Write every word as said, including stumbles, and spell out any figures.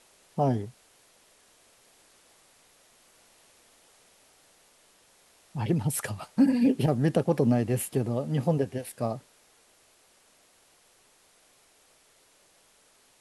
はい。ありますか？いや、見たことないですけど、日本でですか？